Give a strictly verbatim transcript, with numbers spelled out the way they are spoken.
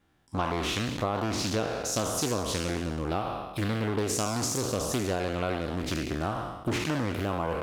Malaysian പ്രാദേശിക സസ്യവംശങ്ങളിൽ നിന്നുള്ള ഇനങ്ങളുടെ സമ്മിശ്ര സസ്യജാലങ്ങളാൽ നിർമ്മിച്ചിരിക്കുന്ന ഉഷ്ണമേഖലാ മഴ